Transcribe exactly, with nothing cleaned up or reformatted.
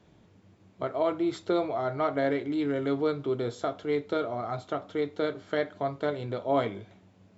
but all these term are not directly relevant to the saturated or unsaturated fat content in the oil